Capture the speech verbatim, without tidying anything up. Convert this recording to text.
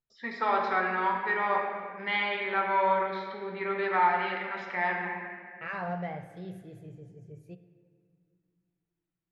Sui social no, però mail, lavoro, studi, robe varie, è uno schermo. Ah, vabbè, sì, sì, sì, sì, sì, sì, sì.